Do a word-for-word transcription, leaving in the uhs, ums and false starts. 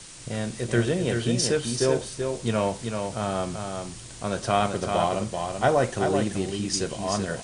And if there's any, if there's adhesive, any adhesive still, still, you know, you know, um, um, on the top on the or the top bottom, the bottom, I like to I leave like the adhesive, adhesive on there.